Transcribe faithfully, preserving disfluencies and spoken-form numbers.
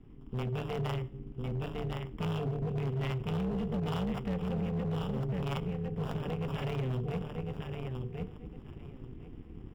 label लेना है, label लेना है, कल लोगों को भेजना है, कल मुझे तो नाम स्टार्ट कर दिया, नाम स्टार्ट किया तो सारे के सारे यहाँ पे सारे के सारे यहाँ पे